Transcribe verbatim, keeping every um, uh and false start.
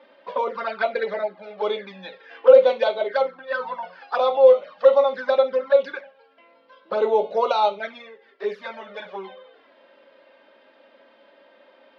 wol fanan kandele fanan kum borin dinne wala kan jagal kam dunya kono arabo fo fanan fi zadan ton melti de bari wo kola ngani e sianol mel fo